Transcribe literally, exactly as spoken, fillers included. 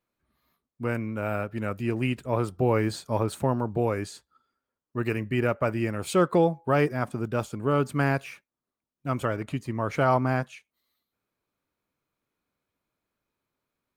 when uh, you know, the elite, all his boys, all his former boys, were getting beat up by the Inner Circle right after the Dustin Rhodes match. I'm sorry, the Q T Marshall match.